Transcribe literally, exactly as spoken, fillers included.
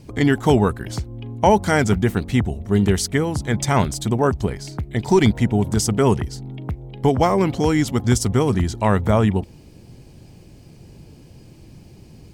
and your coworkers. All kinds of different people bring their skills and talents to the workplace, including people with disabilities. But while employees with disabilities are a valuable